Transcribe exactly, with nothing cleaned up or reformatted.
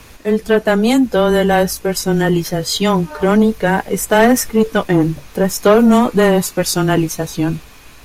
El tratamiento de la despersonalización crónica está descrito en "Trastorno de despersonalización".